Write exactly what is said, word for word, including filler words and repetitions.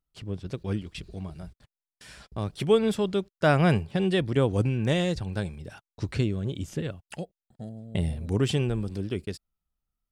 기본소득 월 육십오만 원. 어, 기본소득당은 현재 무려 원내 정당입니다. 국회의원이 있어요. 어? 어... 예, 모르시는 분들도 있겠습니다.